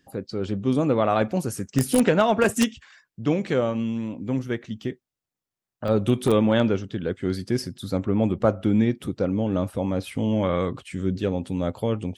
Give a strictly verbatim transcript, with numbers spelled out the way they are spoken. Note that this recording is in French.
En fait, j'ai besoin d'avoir la réponse à cette question canard en plastique. Donc, euh, donc je vais cliquer. Euh, d'autres moyens d'ajouter de la curiosité, c'est tout simplement de pas donner totalement l'information euh, que tu veux dire dans ton accroche. Donc,